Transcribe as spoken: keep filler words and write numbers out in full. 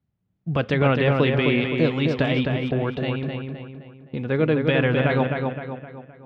but they're going to definitely be at least an eight and four team. You know, they're going to do better. They're not going